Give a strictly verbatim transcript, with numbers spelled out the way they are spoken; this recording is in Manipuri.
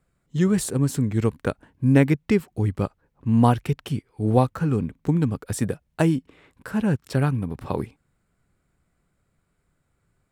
ꯌꯨ ꯑꯦꯁ ꯑꯃꯁꯨꯡ ꯌꯨꯔꯣꯞꯇ ꯅꯦꯒꯦꯇꯤꯚ ꯑꯣꯏꯕ ꯃꯥꯔꯀꯦꯠꯀꯤ ꯋꯥꯈꯜꯂꯣꯟ ꯄꯨꯝꯅꯃꯛ ꯑꯁꯤꯗ ꯑꯩ ꯈꯔ ꯆꯔꯥꯡꯅꯕ ꯐꯥꯎꯏ꯫